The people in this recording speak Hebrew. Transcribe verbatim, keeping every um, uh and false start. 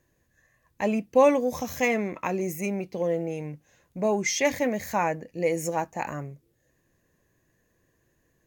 על יפול רוחכם על עזים מתרוננים, בואו שכם אחד לעזרת העם.